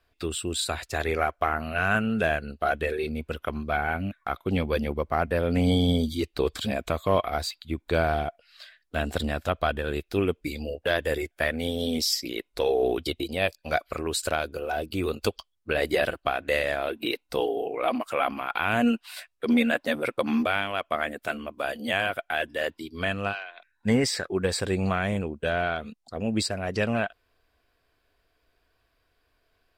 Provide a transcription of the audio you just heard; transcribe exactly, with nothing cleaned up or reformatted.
waktu susah cari lapangan dan padel ini berkembang, aku nyoba-nyoba padel nih gitu. Ternyata kok asik juga. Dan ternyata padel itu lebih mudah dari tenis gitu. Jadinya nggak perlu struggle lagi untuk belajar padel gitu. Lama-kelamaan peminatnya berkembang, lapangannya tambah banyak, ada demand lah. Nis, udah sering main, udah. Kamu bisa ngajar nggak?